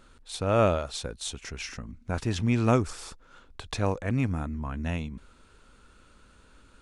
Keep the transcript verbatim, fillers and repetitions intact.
Sir, said Sir Tristram, that is me loath to tell any man my name.